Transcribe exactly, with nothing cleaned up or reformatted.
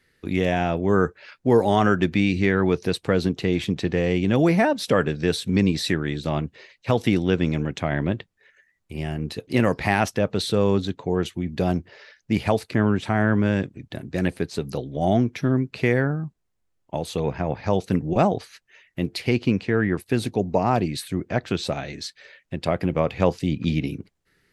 Yeah, we're we're honored to be here with this presentation today. You know, we have started this mini series on healthy living in retirement. And in our past episodes, of course, we've done the healthcare in retirement. We've done benefits of the long-term care, also how health and wealth and taking care of your physical bodies through exercise, and talking about healthy eating.